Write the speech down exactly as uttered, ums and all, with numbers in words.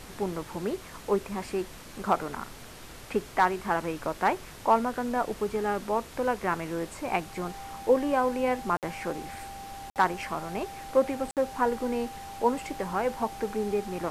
পুণ্যভূমি ঐতিহাসিক ঘটনা। ঠিক তারই ধারাবাহিকতায় কলমাকান্দা উপজেলার বটতলা গ্রামে রয়েছে একজন অলি আউলিয়ার মাজার শরীফ। তারই স্মরণে প্রতি বছর ফাল্গুনে অনুষ্ঠিত হয় ভক্তবৃন্দের মিলন